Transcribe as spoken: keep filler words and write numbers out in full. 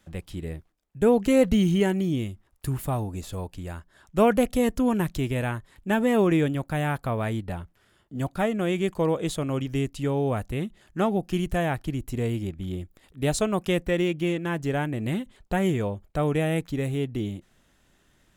thekire. Ndũngĩndihia niĩ, Tuba ũgĩcokia. Thondeketwo na kĩgera, na we ũrĩ o nyoka ya kawaida. Nyoka ĩno ĩgĩkorwo ĩconorithĩtio ũũ atĩ, no gũkirita yakiritire ĩgĩthiĩ. Ndiaconokete rĩngĩ na njĩra nene, ta ĩyo, ta ũrĩa yekire hĩndĩ